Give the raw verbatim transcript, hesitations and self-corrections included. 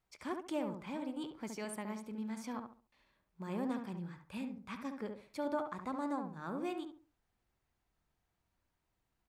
角形を頼りに星を探してみましょう。真夜中には天高く、ちょうど頭の真上に。